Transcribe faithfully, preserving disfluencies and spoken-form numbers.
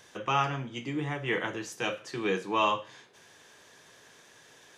At the bottom, you do have your other stuff too as well.